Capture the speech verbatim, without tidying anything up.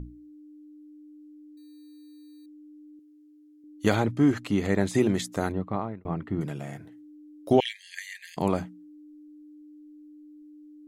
Ja hän pyyhkii heidän silmistään joka ainoan kyyneleen. Kuolema ei enää ole.